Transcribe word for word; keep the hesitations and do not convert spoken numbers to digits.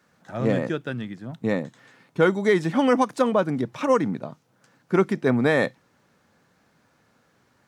다음에 예. 뛰었다는 얘기죠. 예, 결국에 이제 형을 확정받은 게 팔월입니다. 그렇기 때문에